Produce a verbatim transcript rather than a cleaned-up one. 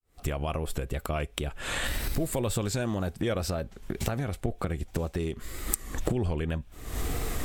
ja varusteet ja kaikki. Ja Buffalossa oli semmoinen, että vierasait, tai vieraspukkarikin tuotiin kulhollinen